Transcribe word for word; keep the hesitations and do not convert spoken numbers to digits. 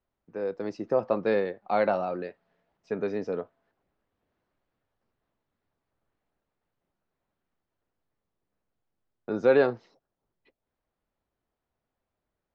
Te, te me hiciste bastante agradable, siento sincero. ¿En serio?